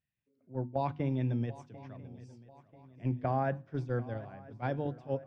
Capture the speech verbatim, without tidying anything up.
were walking in the midst of troubles, and God preserved their lives. The Bible told,